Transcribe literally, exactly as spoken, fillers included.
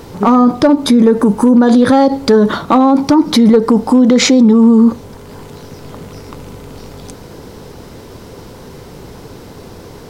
Entends-tu le coucou, ma Lirette? Entends-tu le coucou de chez nous?